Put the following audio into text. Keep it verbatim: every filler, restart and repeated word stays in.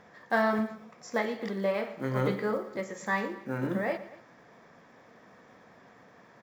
Um, slightly to the left of the Mm-hmm. girl, there's a sign, Mm-hmm. correct?